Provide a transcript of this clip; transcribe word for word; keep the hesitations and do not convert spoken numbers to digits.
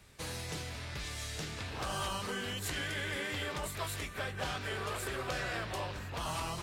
А ми ті московські кайдани розірвемо.